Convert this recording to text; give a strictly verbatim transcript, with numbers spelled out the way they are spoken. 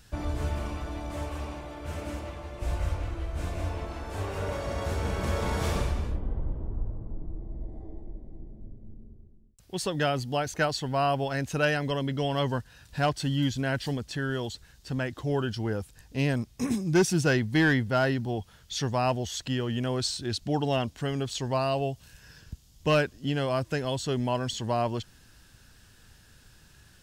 What's up guys, Black Scout Survival, and today I'm going to be going over how to use natural materials to make cordage with. And this is a very valuable survival skill. You know, it's, it's borderline primitive survival, but you know, I think also modern survivalists